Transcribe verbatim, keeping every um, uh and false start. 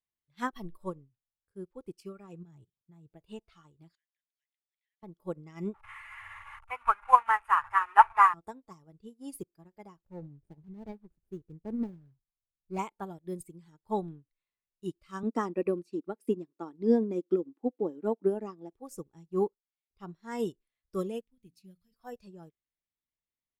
ห้าพัน คนคือผู้ติดเชื้อรายใหม่ในประเทศไทยนะคะพันคนนั้นเป็นผลพวงมาจากการล็อกดาวน์ตั้งแต่วันที่ยี่สิบกรกฎาคมสองพันห้าร้อยหกสิบสี่เป็นต้นมาและตลอดเดือนสิงหาคมอีกทั้งการระดมฉีดวัคซีนอย่างต่อเนื่องในกลุ่มผู้ป่วยโรคเรื้อรังและผู้สูงอายุทำให้ตัวเลขผู้ติดเชื้อค่อยๆทยอย